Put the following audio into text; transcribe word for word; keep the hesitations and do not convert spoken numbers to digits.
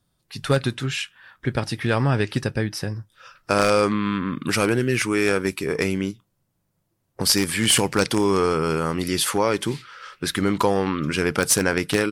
qui toi te touche plus particulièrement, avec qui t'as pas eu de scène? Euh, j'aurais bien aimé jouer avec Amy. On s'est vu sur le plateau euh, un millier de fois et tout, parce que même quand j'avais pas de scène avec elle,